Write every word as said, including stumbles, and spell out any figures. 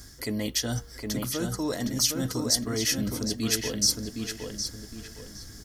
In nature, took vocal and instrumental inspiration from the Beach Boys.